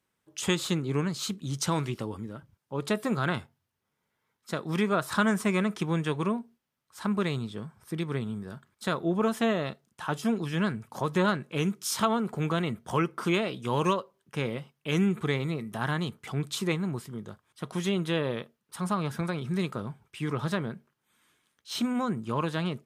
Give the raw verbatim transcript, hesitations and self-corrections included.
최신 이론은 십이 차원도 있다고 합니다. 어쨌든 간에 자, 우리가 사는 세계는 기본적으로 삼 브레인이죠. 삼 브레인입니다. 자, 오브럿의 다중우주는 거대한 N차원 공간인 벌크의 여러 개의 N 브레인이 나란히 병치되어 있는 모습입니다. 자, 굳이 이제 상상하기가 상당히 힘드니까요. 비유를 하자면 신문 여러 장이